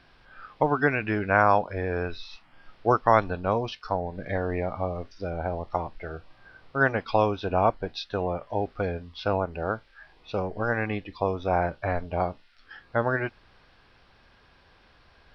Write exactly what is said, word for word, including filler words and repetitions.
What we're going to do now is work on the nose cone area of the helicopter. We're going to close it up. It's still an open cylinder, so we're going to need to close that end up. And we're going to